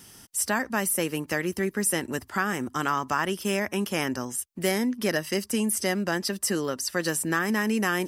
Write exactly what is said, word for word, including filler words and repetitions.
Start by saving thirty-three percent with Prime on all body care and candles. Then get a fifteen stem bunch of tulips for just nine ninety-nine